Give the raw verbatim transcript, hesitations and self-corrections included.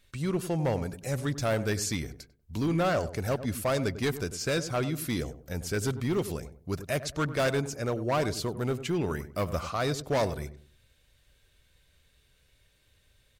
beautiful moment every time they see it. Blue Nile can help you find the gift that says how you feel and says it beautifully, with expert guidance and a wide assortment of jewelry of the highest quality.